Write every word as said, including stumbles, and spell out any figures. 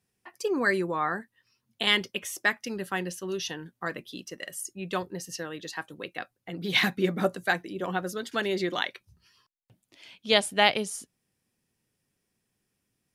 Acting where you are and expecting to find a solution are the key to this. You don't necessarily just have to wake up and be happy about the fact that you don't have as much money as you'd like. Yes, that is